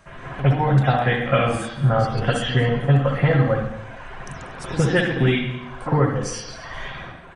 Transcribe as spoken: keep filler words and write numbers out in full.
important topic of mouse to touchscreen input handling, specifically coordinates.